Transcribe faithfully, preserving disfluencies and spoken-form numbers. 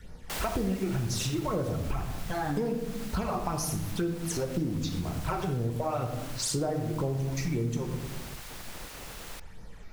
他变成一个很奇怪的反派。嗯，因为他老爸死，就是死在第五集嘛，他就可能花了十来年的功夫去研究